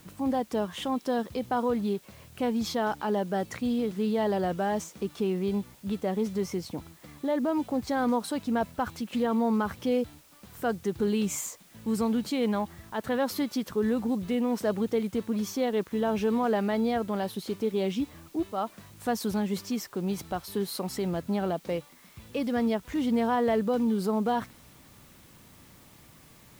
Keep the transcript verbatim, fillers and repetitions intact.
fondateur, chanteur et parolier, Kavisha à la batterie, Rial à la basse et Kevin, guitariste de session. L'album contient un morceau qui m'a particulièrement marqué, Fuck the Police. Vous en doutiez, non? À travers ce titre, le groupe dénonce la brutalité policière et plus largement la manière dont la société réagit, ou pas, face aux injustices commises par ceux censés maintenir la paix. Et de manière plus générale, l'album nous embarque